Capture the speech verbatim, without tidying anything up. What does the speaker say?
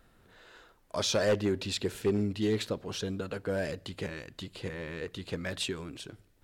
Og så er det jo, de skal finde de ekstra procenter, der gør, at de kan, de kan, de kan matche Odense.